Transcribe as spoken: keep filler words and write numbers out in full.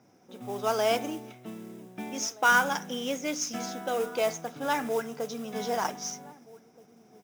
de Pouso Alegre, Espala e Exercício da Orquestra Filarmônica de Minas Gerais.